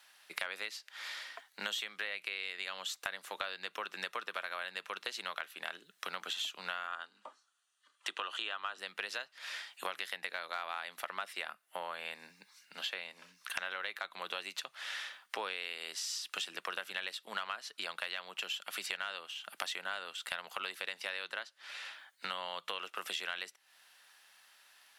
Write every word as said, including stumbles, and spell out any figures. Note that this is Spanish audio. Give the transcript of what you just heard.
que a veces no siempre hay que, digamos, estar enfocado en deporte, en deporte para acabar en deporte, sino que al final, bueno, pues es una tipología más de empresas, igual que gente que acaba en farmacia o en, no sé, en Canal Oreca, como tú has dicho, pues, pues el deporte al final es una más, y aunque haya muchos aficionados, apasionados, que a lo mejor lo diferencia de otras, no todos los profesionales